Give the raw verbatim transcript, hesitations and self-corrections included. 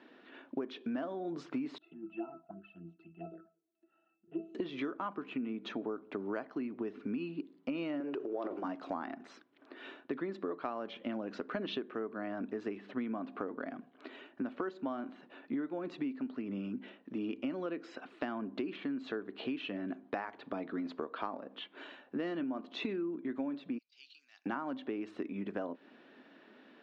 which melds these two job functions together. This is your opportunity to work directly with me and one of my clients. The Greensboro College Analytics Apprenticeship Program is a three-month program. In the first month, you're going to be completing the Analytics Foundation certification backed by Greensboro College. Then in month two, you're going to be taking that knowledge base that you developed